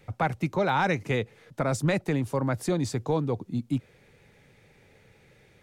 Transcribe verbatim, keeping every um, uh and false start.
particolare che trasmette le informazioni secondo i, i